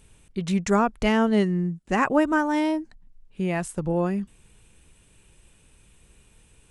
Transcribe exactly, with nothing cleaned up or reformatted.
"Did you drop down in that way, my lad?" he asked the boy.